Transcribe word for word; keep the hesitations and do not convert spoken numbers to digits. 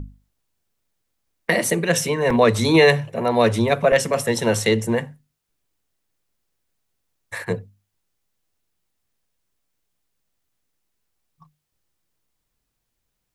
É sempre assim, né? Modinha, tá na modinha, aparece bastante nas redes, né?